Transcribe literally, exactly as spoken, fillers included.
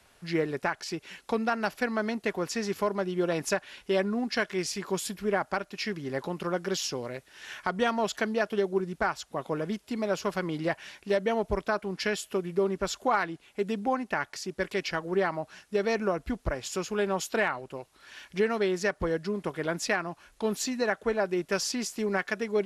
G L Taxi condanna fermamente qualsiasi forma di violenza e annuncia che si costituirà parte civile contro l'aggressore. Abbiamo scambiato gli auguri di Pasqua con la vittima e la sua famiglia, gli abbiamo portato un cesto di doni pasquali e dei buoni taxi perché ci auguriamo di averlo al più presto sulle nostre auto. Genovese ha poi aggiunto che l'anziano considera quella dei tassisti una categoria